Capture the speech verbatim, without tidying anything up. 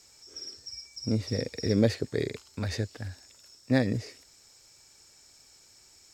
Ini saya masuk ke maceta. Nah, ini